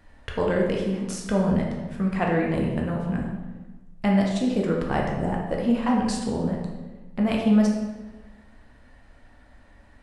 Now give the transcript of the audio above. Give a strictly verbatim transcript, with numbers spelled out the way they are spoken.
told her that he had stolen it from Katerina Ivanovna, and that she had replied to that that he hadn't stolen it, and that he must